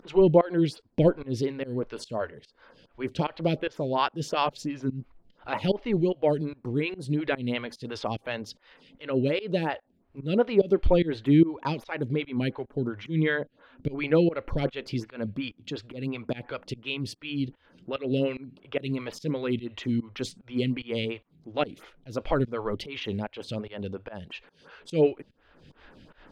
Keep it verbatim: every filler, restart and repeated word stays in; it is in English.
because Will Barton's, Barton is in there with the starters. We've talked about this a lot this offseason. A healthy Will Barton brings new dynamics to this offense in a way that none of the other players do outside of maybe Michael Porter Junior, but we know what a project he's going to be, just getting him back up to game speed, let alone getting him assimilated to just the N B A life as a part of their rotation, not just on the end of the bench. So